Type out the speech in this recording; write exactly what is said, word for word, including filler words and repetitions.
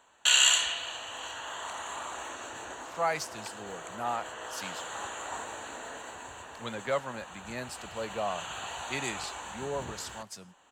Christ is Lord, not Caesar. When the government begins to play God, it is your responsibility